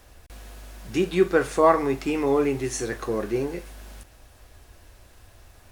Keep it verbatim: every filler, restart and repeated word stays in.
Did you perform with him all in this recording?